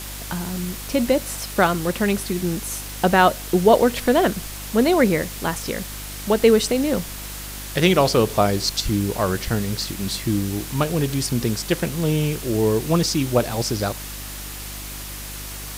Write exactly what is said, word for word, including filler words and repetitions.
um, tidbits from returning students about what worked for them when they were here last year, what they wish they knew. I think it also applies to our returning students who might want to do some things differently or want to see what else is out